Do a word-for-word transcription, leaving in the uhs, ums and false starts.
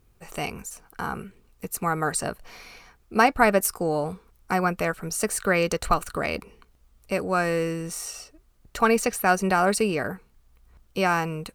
things. Um, it's more immersive. My private school, I went there from sixth grade to twelfth grade. It was twenty-six thousand dollars a year. And